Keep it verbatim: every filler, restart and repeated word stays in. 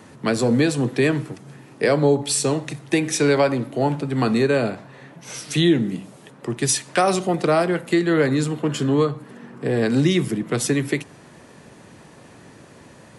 mas ao mesmo tempo é uma opção que tem que ser levada em conta de maneira firme, porque se caso contrário, aquele organismo continua é, livre para ser infectado.